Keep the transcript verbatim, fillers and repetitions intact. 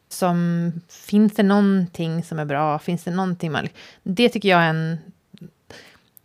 som, finns det någonting som är bra? Finns det någonting man... Det tycker jag är en...